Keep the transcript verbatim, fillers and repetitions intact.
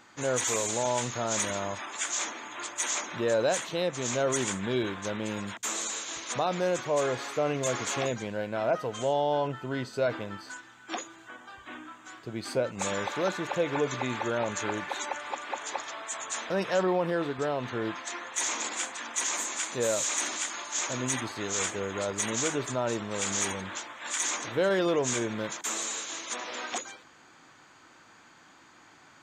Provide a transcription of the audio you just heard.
there for a long time now. Yeah, that champion never even moved. I mean, my Minotaur is stunning like a champion right now. That's a long three seconds to be setting there. So let's just take a look at these ground troops. I think everyone here is a ground troop. Yeah. I mean, you can see it right there, guys. I mean, they're just not even really moving. Very little movement.